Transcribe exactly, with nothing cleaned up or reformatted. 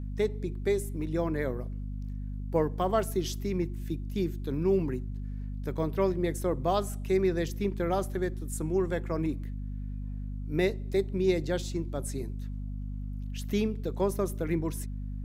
tetë pikë pesë milionë euro. Por pavarësisht shtimit fiktiv të numrit të kontrollit mjekësor bazë, kemi dhe shtim të rasteve të sëmurëve kronik me tetë mijë e gjashtëqind pacientë. Shtim të kostos të rimbursimit.